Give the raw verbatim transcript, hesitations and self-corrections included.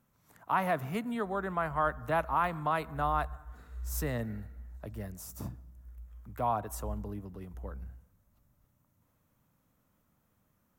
I have hidden your word in my heart that I might not sin against God. It's so unbelievably important.